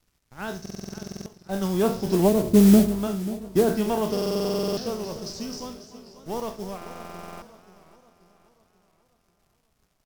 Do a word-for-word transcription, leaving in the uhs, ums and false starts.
عادة أنه يسقط الورق ثم يأتي مرة شجرة خصيصا ورقها